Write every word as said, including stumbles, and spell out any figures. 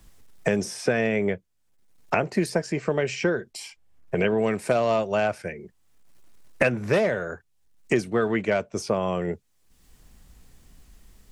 and saying, I'm too sexy for my shirt. And everyone fell out laughing. And there is where we got the song